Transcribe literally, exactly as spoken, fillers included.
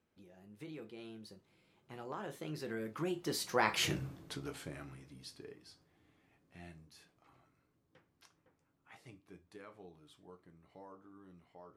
and video games and, and a lot of things that are a great distraction to the family these days. And um, I think the devil is working harder and harder